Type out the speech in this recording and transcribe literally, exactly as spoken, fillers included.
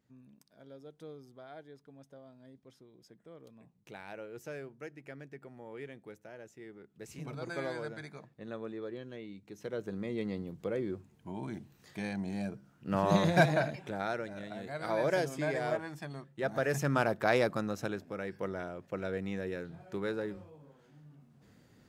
¿A los otros barrios cómo estaban ahí por su sector o no? Claro, o sea, prácticamente como ir a encuestar así, vecinos. ¿Por dónde vive de Perico? En la Bolivariana y Queseras del Medio, ñaño, por ahí vivo. Uy, qué miedo. No, claro, ñaño. Ahora sí, ya, ya aparece Maracaya cuando sales por ahí, por la, por la avenida, ya tú ves ahí.